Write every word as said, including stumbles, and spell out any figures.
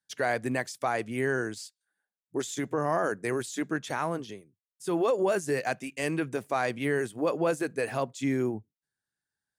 described the next five years were super hard. They were super challenging. So what was it at the end of the five years? What was it that helped you